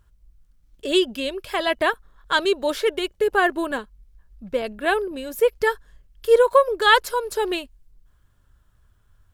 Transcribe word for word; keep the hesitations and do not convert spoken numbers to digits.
এই গেম খেলাটা আমি বসে দেখতে পারব না। ব্যাকগ্রাউন্ড মিউজিকটা কিরকম গা ছমছমে!